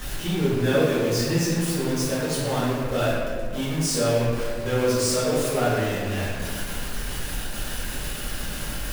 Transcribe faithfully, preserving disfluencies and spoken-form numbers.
He would know it was his influence that was won, but even so, there was a subtle flattery in that.